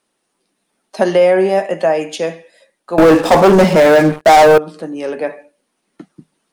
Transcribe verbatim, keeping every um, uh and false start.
Tá léirithe i dtaighde go bhfuil pobal na hÉireann baill don nGaeilge.